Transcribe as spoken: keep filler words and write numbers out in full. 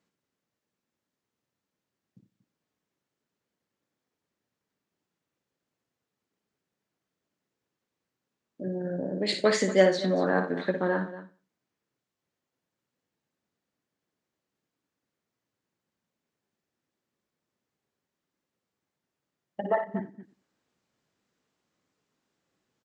Heu, oui, je crois que c'était à ce moment-là, à peu près par là.